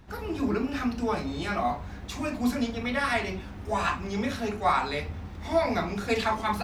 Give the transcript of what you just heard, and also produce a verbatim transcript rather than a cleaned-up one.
ก็มึงอยู่แล้วมึงทำตัวอย่างนี้เหรอช่วยกูสักนิดยังไม่ได้เลยกวาดมึงยังไม่เคยกวาดเลยห้องอ่ะมึงเคยทำความ